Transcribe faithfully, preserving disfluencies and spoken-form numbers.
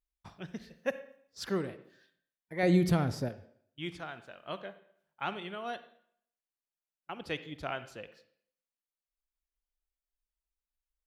Screw that. I got Utah in seven. Utah in seven. Okay. I'm. You know what? I'm gonna take Utah in six.